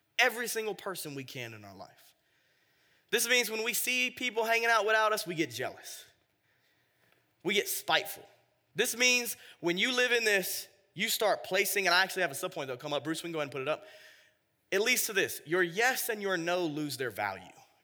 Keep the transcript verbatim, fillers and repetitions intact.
Every single person we can in our life. This means when we see people hanging out without us, we get jealous. We get spiteful. This means when you live in this, you start placing, and I actually have a subpoint that'll come up. Bruce, we can go ahead and put it up. It leads to this. Your yes and your no lose their value.